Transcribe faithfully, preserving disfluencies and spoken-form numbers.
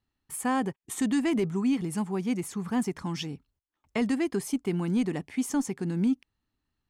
Saad se devait d'éblouir les envoyés des souverains étrangers. Elle devait aussi témoigner de la puissance économique